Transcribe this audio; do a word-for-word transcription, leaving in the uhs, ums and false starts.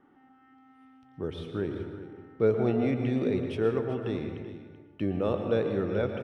Verse three. But when you do a charitable deed, do not let your left